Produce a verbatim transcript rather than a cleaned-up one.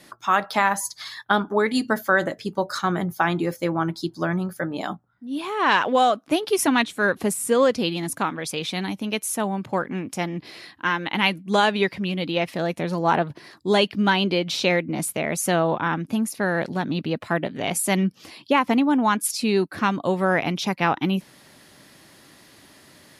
podcast. Um, where do you prefer that people come and find you if they want to keep learning from you? Yeah. Well, thank you so much for facilitating this conversation. I think it's so important. And um, and I love your community. I feel like there's a lot of like-minded sharedness there. So um, thanks for letting me be a part of this. And yeah, if anyone wants to come over and check out anything